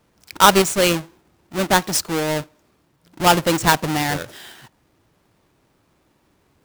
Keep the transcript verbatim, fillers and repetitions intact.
obviously, went back to school. A lot of things happened there. Sure.